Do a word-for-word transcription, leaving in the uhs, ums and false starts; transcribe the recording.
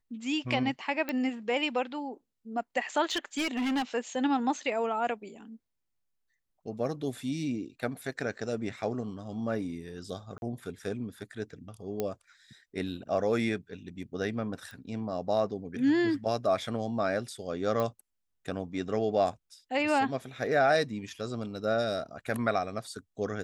دي مم. كانت حاجة بالنسبة لي برضو ما بتحصلش كتير هنا في السينما المصري او العربي يعني. وبرضه في كام فكرة كده بيحاولوا إن هم يظهروهم في الفيلم، فكرة اللي هو القرايب اللي بيبقوا دايما متخانقين مع بعض وما بيحبوش امم. بعض عشان هم عيال صغيرة كانوا بيضربوا بعض. بس ايوه. هم في الحقيقة عادي، مش لازم إن ده أكمل على نفس الكره